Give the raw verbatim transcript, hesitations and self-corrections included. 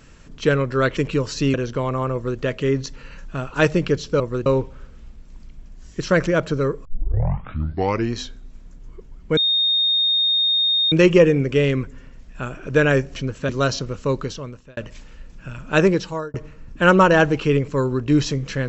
general direction. I think you'll see what has gone on over the decades. Uh, I think it's the, over the, it's frankly up to the bodies. When they get in the game, uh, then I from the Fed less of a focus on the Fed. Uh, I think it's hard, and I'm not advocating for reducing trans.